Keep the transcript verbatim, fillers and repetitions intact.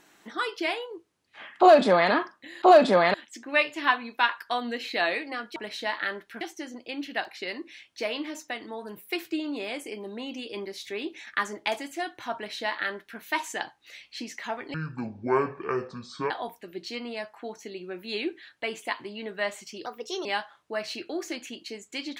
Hi, Jane. Hello, Joanna. Hello, Joanna. It's great to have you back on the show. Now, publisher and just as an introduction, Jane has spent more than fifteen years in the media industry as an editor, publisher and professor. She's currently the web editor of the Virginia Quarterly Review, based at the University of Virginia, where she also teaches digital